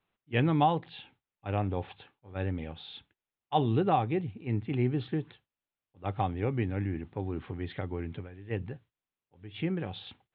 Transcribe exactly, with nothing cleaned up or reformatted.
Gjennom alt har han lovt å være med oss, alle dager inntil livets slutt, og da kan vi jo begynne å lure på hvorfor vi skal gå rundt og være redde og bekymre oss.